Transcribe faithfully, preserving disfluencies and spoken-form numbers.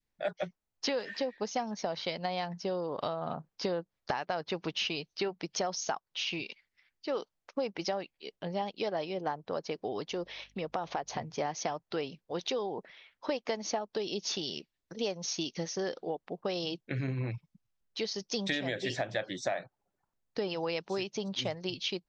就就不像小学那样就呃就达到就不去，就比较少去，就会比较好像越来越懒惰，结果我就没有办法参加校队，我就会跟校队一起练习，可是我不会嗯哼哼，就是尽就是没有全力，去参加比赛。对，我也不会尽全力去